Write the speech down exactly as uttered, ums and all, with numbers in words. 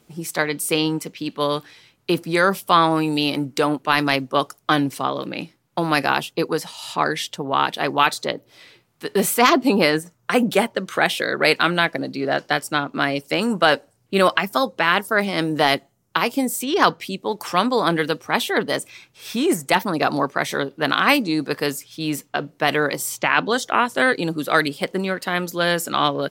He started saying to people, if you're following me and don't buy my book, unfollow me. Oh my gosh, it was harsh to watch. I watched it. The, the sad thing is, I get the pressure, right? I'm not going to do that. That's not my thing. But, you know, I felt bad for him that I can see how people crumble under the pressure of this. He's definitely got more pressure than I do because he's a better established author, you know, who's already hit the New York Times list and all the